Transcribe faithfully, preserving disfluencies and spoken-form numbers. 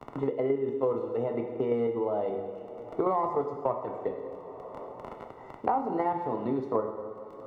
just edited photos. They had the kid, like, doing all sorts of fucked up shit. That was a national news story.